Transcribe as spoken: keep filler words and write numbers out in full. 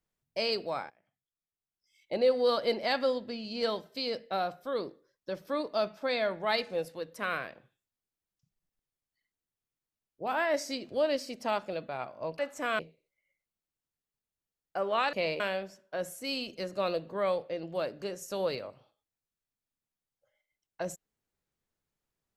A Y. And it will inevitably yield uh, fruit. The fruit of prayer ripens with time. Why is she, what is she talking about? Okay, time, a lot of times a seed is going to grow in what? Good soil. A